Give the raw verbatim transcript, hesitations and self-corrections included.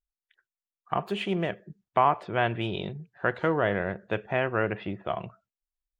After she met Bart Van Veen, her co-writer, the pair wrote a few songs.